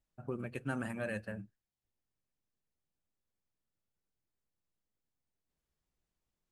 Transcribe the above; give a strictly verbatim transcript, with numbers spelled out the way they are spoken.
नागपुर में कितना महंगा रहता है।